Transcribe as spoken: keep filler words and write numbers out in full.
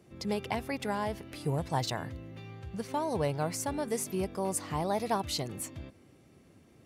to make every drive pure pleasure. The following are some of this vehicle's highlighted options: